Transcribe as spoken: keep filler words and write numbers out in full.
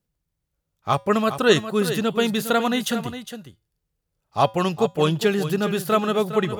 ଆପଣ ମାତ୍ର ଏକୋଇଶ ଦିନ ପାଇଁ ବିଶ୍ରାମ ନେଇଛନ୍ତି! ଆପଣଙ୍କୁ ପଇଁଚାଳିଶ ଦିନ ବିଶ୍ରାମ ନେବାକୁ ପଡ଼ିବ।